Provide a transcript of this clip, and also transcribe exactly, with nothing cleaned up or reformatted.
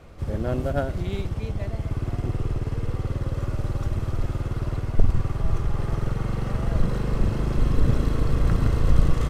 Ganun na. Kita na.